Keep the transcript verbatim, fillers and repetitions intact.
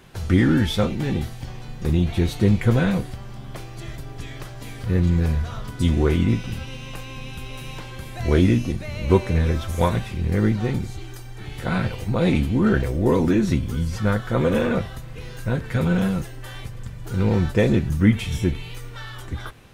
beer or something, and he, and he just didn't come out. And uh, he waited, and waited, and looking at his watch and everything. God almighty, where in the world is he? He's not coming out. Not coming out. And all then it reaches the, the